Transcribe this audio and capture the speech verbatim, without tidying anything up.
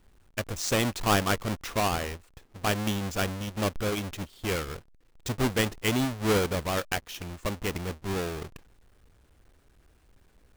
At the same time I contrived, by means I need not go into here, to prevent any word of our action from getting abroad.